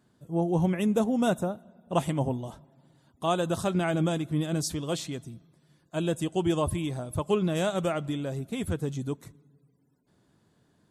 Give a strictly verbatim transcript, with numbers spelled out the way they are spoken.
وهم عنده مات رحمه الله. قال: دخلنا على مالك بن أنس في الغشية التي قبض فيها، فقلنا: يا أبا عبد الله كيف تجدك؟